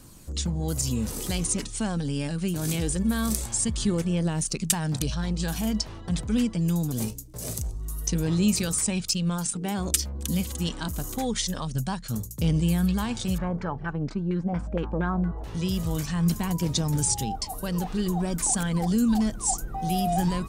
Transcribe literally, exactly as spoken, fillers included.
towards you. Place it firmly over your nose and mouth. Secure the elastic band behind your head, and breathe in normally. To release your safety mask belt, lift the upper portion of the buckle. In the unlikely event of having to use an escape run, leave all hand baggage on the street. When the blue-red sign illuminates, leave the